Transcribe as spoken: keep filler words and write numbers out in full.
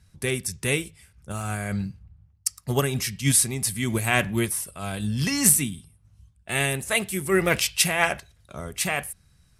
day to day. Um, I want to introduce an interview we had with uh, Lizzie. And thank you very much, Chad, uh, Chad,